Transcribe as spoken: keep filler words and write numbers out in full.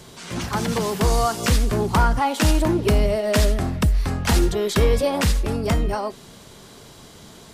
看波波，晴空花开水中月，弹指世间云烟飘。